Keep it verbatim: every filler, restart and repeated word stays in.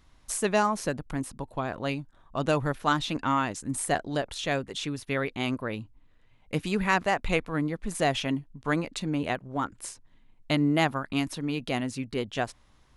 "Savell," said the principal quietly, although her flashing eyes and set lips showed that she was very angry, "if you have that paper in your possession, bring it to me at once, and never answer me again as you did just